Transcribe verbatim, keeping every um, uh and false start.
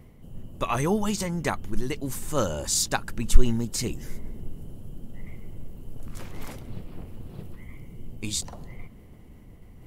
but I always end up with a little fur stuck between me teeth. Is